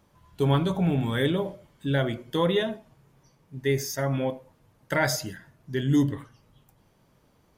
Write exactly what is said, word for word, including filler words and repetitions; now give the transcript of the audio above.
Tomando como modelo la Victoria de Samotracia del Louvre.